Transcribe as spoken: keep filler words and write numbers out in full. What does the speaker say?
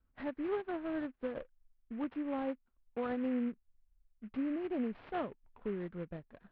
have you ever heard of the Would You Like, or I mean, do you need any soap? Queried Rebecca.